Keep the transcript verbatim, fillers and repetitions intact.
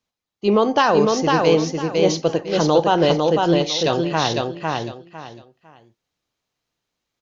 Dim ond awr sydd i fynd nes bod y canolfannau pleidleisio'n cau.